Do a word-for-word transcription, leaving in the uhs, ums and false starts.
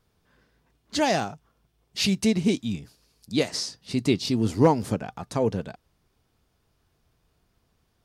Jaya, she did hit you. Yes, she did. She was wrong for that. I told her that.